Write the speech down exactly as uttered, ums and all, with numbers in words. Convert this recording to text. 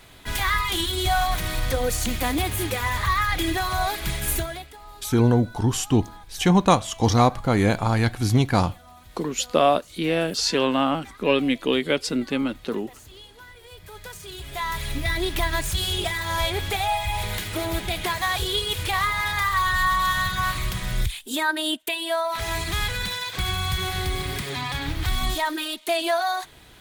Silnou krustu. Z čeho ta skořápka je a jak vzniká? Krusta je silná kolem několika centimetrů.